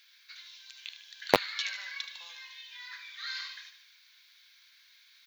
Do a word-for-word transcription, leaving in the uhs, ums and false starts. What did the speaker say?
Делают укол.